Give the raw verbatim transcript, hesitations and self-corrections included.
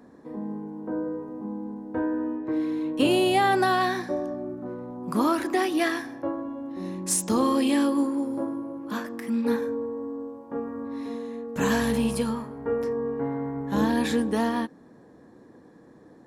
И она, гордая, стоя у окна, проведет, ожидая.